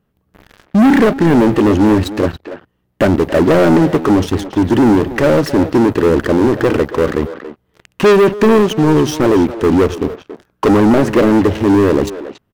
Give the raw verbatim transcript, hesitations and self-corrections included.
Muy rápidamente les muestra, tan detalladamente como se escudriña cada centímetro del camino que recorre, que de todos modos sale victorioso, como el más grande genio de la historia.